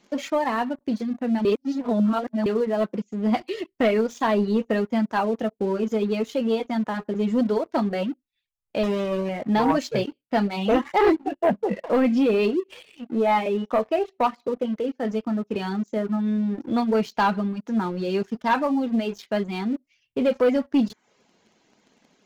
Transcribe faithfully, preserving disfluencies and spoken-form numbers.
eu chorava pedindo pra minha mãe de honra, meu Deus, ela precisa pra eu sair, pra eu tentar outra coisa. E eu cheguei a tentar fazer judô também. É, não Nossa. Gostei também. Odiei. E aí, qualquer esporte que eu tentei fazer quando criança, eu não, não gostava muito, não. E aí eu ficava alguns meses fazendo, e depois eu pedi